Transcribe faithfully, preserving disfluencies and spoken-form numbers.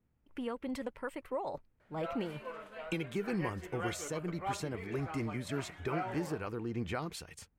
be open to the perfect role, like me. In a given month, over seventy percent of LinkedIn users don't visit other leading job sites.